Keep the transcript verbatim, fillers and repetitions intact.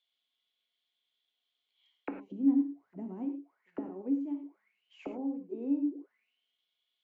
афина давай здоровайся шоу день